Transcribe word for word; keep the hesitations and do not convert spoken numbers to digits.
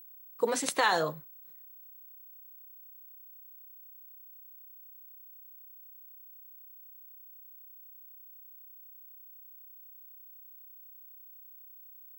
¿Cómo has estado?